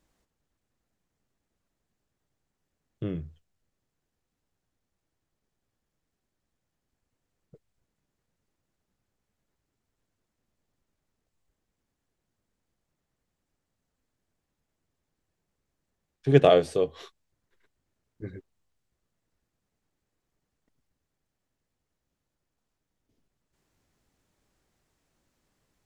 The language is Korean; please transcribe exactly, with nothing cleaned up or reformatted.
음. 그게 나였어.